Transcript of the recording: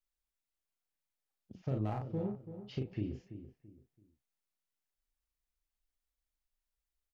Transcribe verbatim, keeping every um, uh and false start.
Falafel chickpeas.